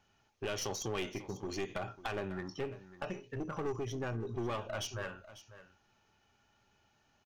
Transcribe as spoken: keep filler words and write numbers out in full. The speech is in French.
La chanson a été composée par Alan Menken avec les paroles originales d'Howard Ashman.